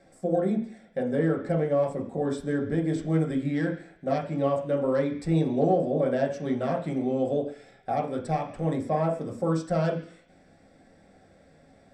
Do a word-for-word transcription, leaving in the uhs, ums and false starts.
forty, and they are coming off, of course, their biggest win of the year, knocking off number eighteen, Louisville, and actually knocking Louisville out of the top twenty-five for the first time.